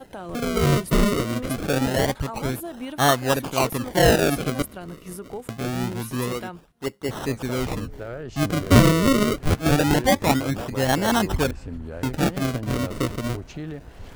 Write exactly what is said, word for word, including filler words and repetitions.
uh, what it's all composed with this situation. On Instagram and on Twitter.